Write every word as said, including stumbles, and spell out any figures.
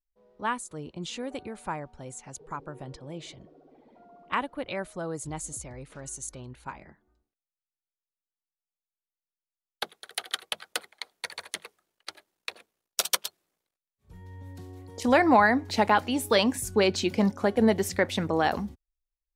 Lastly, ensure that your fireplace has proper ventilation. Adequate airflow is necessary for a sustained fire. To learn more, check out these links, which you can click in the description below.